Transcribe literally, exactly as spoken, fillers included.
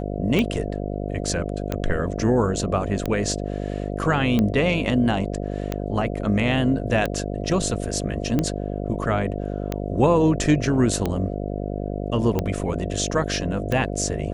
naked, except a pair of drawers about his waist, crying day and night, like a man that Josephus mentions, who cried, "Woe to Jerusalem," a little before the destruction of that city.